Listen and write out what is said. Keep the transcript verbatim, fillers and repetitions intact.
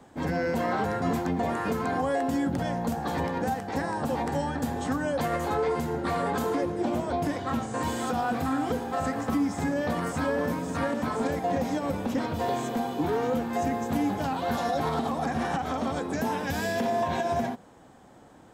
When you make that California trip, get your tickets, son. sixty-six, six, six, six, get your tickets. Route sixty-nine.